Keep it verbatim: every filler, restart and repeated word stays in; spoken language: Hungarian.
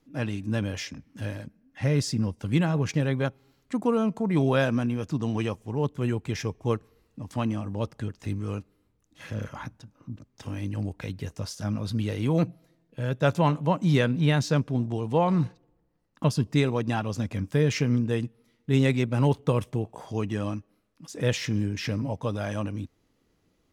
elég nemes helyszín ott a Virágosnyerekben, és akkor olyankor jó elmenni, mert tudom, hogy akkor ott vagyok, és akkor a Fanyar vadkörtéből hát tudom én, nyomok egyet, aztán az milyen jó. Tehát van, van ilyen, ilyen szempontból van. Az, hogy tél vagy nyár, az nekem teljesen mindegy. Lényegében ott tartok, hogy az eső sem akadálya, hanem